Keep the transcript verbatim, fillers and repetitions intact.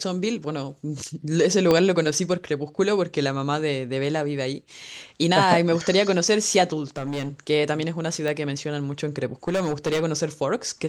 Jacksonville, bueno, ese lugar lo conocí por Crepúsculo porque la mamá de, de Bella vive ahí. Y nada, y me gustaría conocer Seattle también, que también es una ciudad que mencionan mucho en Crepúsculo. Me gustaría conocer Forks, que